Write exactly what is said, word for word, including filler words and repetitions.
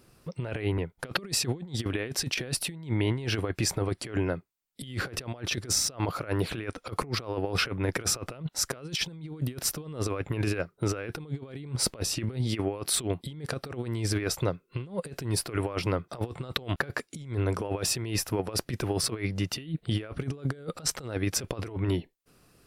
на Рейне, который сегодня является частью не менее живописного Кёльна. И хотя мальчика с самых ранних лет окружала волшебная красота, сказочным его детство назвать нельзя. За это мы говорим спасибо его отцу, имя которого неизвестно, но это не столь важно. А вот на том, как именно глава семейства воспитывал своих детей, я предлагаю остановиться подробней.